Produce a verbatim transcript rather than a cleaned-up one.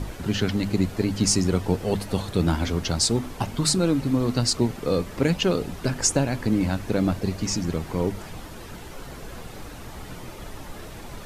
prišlo už niekedy tritisíc rokov od tohto nášho času. A tu smerujem tú moju otázku, prečo tak stará kniha, ktorá má tritisíc rokov,